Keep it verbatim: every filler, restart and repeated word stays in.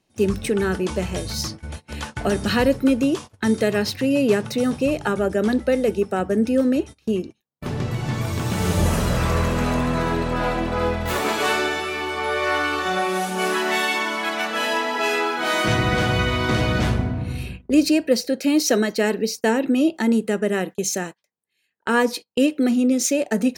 की चुनावी बहस। और भारत ने दी अंतर्राष्ट्रीय यात्रियों के आवागमन पर लगी पाबंदियों में ढील। लीजिए प्रस्तुत हैं समाचार विस्तार में अनीता बरार के साथ। आज एक महीने से अधिक